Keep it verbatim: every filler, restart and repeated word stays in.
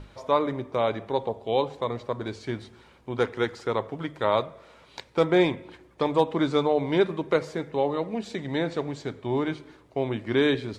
Está limitada de protocolos que estarão estabelecidos no decreto que será publicado. Também estamos autorizando o aumento do percentual em alguns segmentos, em alguns setores, como igrejas,